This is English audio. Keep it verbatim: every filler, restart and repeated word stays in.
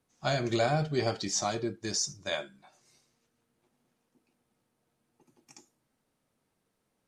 I am glad we have decided this then.